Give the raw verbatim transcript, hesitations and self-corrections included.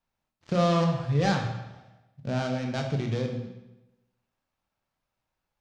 So yeah, I mean that's what he did.